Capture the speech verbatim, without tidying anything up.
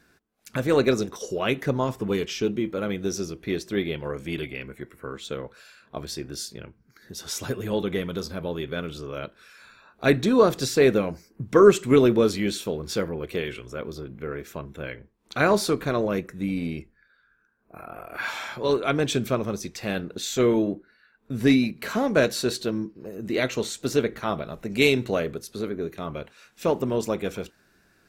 I feel like it doesn't quite come off the way it should be, but I mean, this is a P S three game, or a Vita game if you prefer, so obviously this, you know, is a slightly older game. It doesn't have all the advantages of that. I do have to say, though, burst really was useful in several occasions. That was a very fun thing. I also kind of like the... Uh, well, I mentioned Final Fantasy X, so the combat system, the actual specific combat, not the gameplay, but specifically the combat, felt the most like F F.